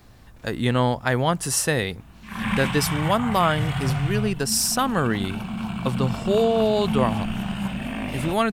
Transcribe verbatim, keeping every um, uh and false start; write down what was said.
Uh, you know, I want to say that this one line is really the summary of the whole drama. If we wanted